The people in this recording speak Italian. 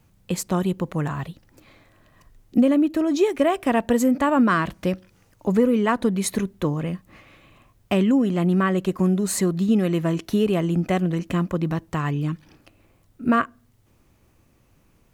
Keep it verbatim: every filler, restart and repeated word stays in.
e storie popolari. Nella mitologia greca rappresentava Marte, ovvero il lato distruttore. È lui l'animale che condusse Odino e le Valchirie all'interno del campo di battaglia. Ma